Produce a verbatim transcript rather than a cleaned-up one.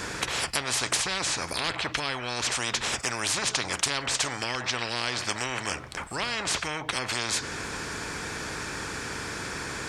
and the success of Occupy Wall Street in resisting attempts to marginalize the movement. Ryan spoke of his